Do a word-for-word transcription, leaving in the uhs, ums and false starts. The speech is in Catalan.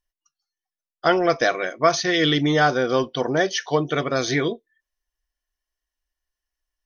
Anglaterra va ser eliminada del torneig contra Brasil.